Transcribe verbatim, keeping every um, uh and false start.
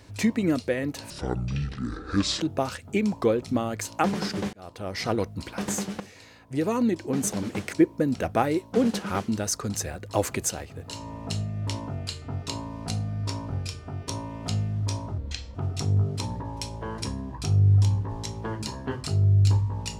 Tübinger Band Familie Hesselbach im Goldmarks am Stuttgarter Charlottenplatz. Wir waren mit unserem Equipment dabei und haben das Konzert aufgezeichnet.